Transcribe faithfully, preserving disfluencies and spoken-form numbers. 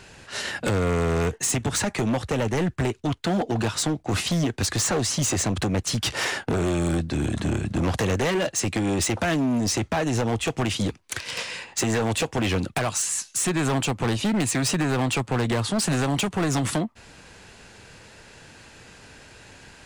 Euh, c'est pour ça que Mortel Adèle plaît autant aux garçons qu'aux filles, parce que ça aussi c'est symptomatique euh, de, de, de Mortel Adèle, c'est que c'est pas une, c'est pas des aventures pour les filles. C'est des aventures pour les jeunes. Alors c'est des aventures pour les filles, mais c'est aussi des aventures pour les garçons, c'est des aventures pour les enfants.